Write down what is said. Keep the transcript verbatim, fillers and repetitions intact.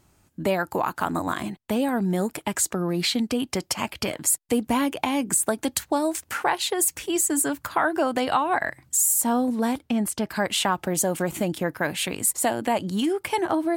their guac on the line. They are milk expiration date detectives. They bag eggs like the twelve precious pieces of cargo they are. So let Instacart shoppers overthink your groceries so that you can overthink